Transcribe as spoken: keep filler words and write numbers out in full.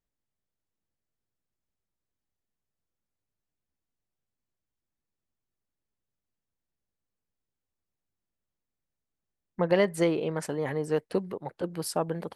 مجالات زي ايه مثلا؟ يعني زي الطب، ما الطب صعب ان انت